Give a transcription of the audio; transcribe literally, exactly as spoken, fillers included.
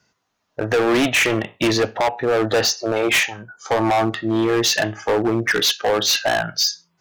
The region is a popular destination for mountaineers and for winter sports fans.